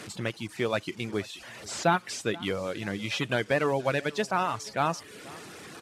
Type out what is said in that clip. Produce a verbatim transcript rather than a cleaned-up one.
is to make you feel like your English sucks, that you're, you know, you should know better or whatever. Just ask, ask.